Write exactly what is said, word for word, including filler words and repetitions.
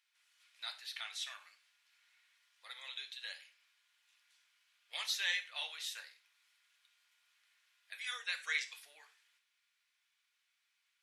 not this kind of sermon, what I'm going to do today. Once saved, always saved. Have you heard that phrase before?